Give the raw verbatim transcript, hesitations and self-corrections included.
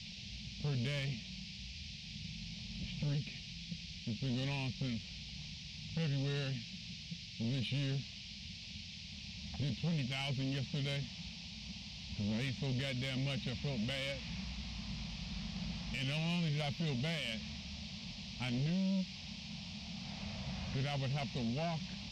per day streak. It's been going on since February of this year. Did twenty thousand yesterday. Cause I ate so goddamn much I felt bad. And not only did I feel bad, I knew that I would have to walk